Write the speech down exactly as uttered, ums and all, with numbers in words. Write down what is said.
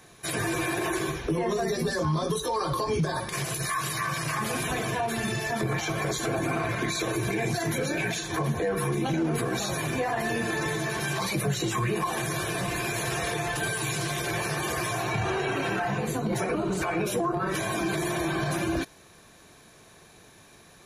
And don't really get there, Mud. What's going on? Call me back. Pressure has found out you saw the visitors from every universe. Yeah, I mean, multiverse is real. It's like a little dinosaur.